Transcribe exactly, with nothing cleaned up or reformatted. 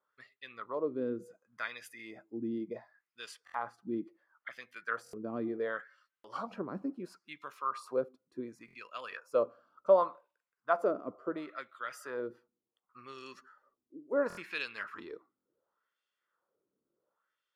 in the RotoViz Dynasty League this past week. I think that there's some value there. Long term, I think you you prefer Swift to Ezekiel Elliott. So, Colm, that's a, a pretty aggressive move. Where does he fit in there for you?